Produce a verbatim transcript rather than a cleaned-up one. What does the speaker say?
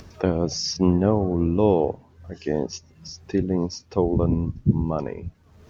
There's no law against stealing stolen money.